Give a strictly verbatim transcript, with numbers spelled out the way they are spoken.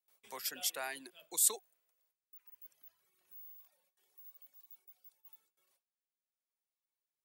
Buschenstein au saut.